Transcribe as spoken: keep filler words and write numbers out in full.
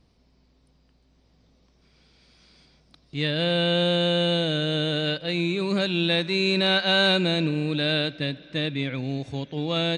يا أيها الذين آمنوا لا تتبعوا خطوات